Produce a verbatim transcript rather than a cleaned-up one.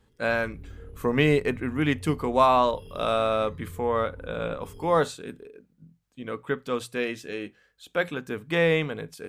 And for me, it, it really took a while uh, before, uh, of course, it, you know, crypto stays a speculative game, and it's a